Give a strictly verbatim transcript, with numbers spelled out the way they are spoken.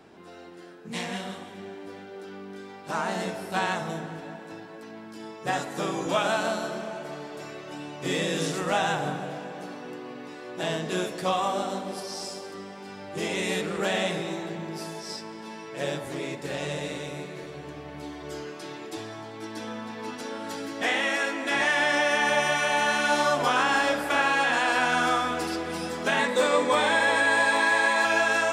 Now I've found that the world is round, and of course it rains every day. And now I've found that the world